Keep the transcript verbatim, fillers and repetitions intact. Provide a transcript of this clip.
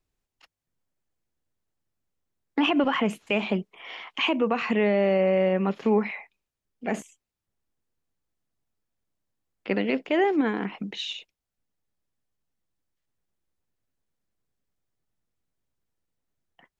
انا احب بحر الساحل. احب بحر آه، مطروح. بس كده، غير كده ما احبش.